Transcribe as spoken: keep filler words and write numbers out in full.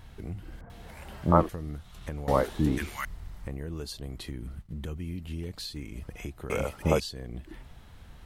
I'm from N Y C, and you're listening to W G X C Acra. Listen.